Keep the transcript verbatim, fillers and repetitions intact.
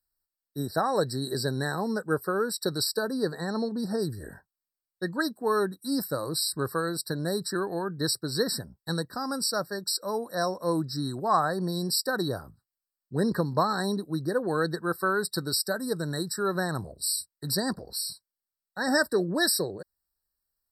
Ethology is a noun that refers to the study of animal behavior. The Greek word ethos refers to nature or disposition, and the common suffix O L O G Y means study of. When combined, we get a word that refers to the study of the nature of animals. Examples: I have to whistle